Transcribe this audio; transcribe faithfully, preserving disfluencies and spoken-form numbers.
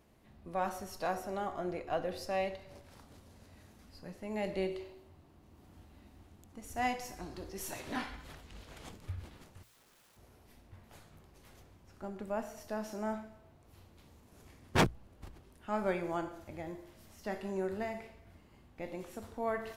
Vasisthasana on the other side. So I think I did this side, so I'll do this side now. So come to Vasisthasana. However you want, again, stacking your leg, getting support.